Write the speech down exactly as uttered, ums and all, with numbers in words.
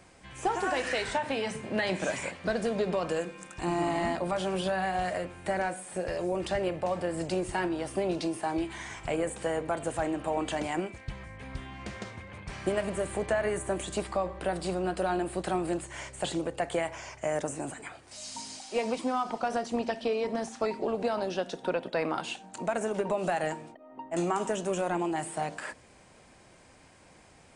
Co tutaj w tej szafie jest na imprezę? Bardzo lubię body. E, uważam, że teraz łączenie body z dżinsami, jasnymi dżinsami jest bardzo fajnym połączeniem. Nienawidzę futer, jestem przeciwko prawdziwym, naturalnym futrom, więc strasznie lubię takie e, rozwiązania. Jakbyś miała pokazać mi takie jedne z swoich ulubionych rzeczy, które tutaj masz? Bardzo lubię bombery. Mam też dużo ramonesek.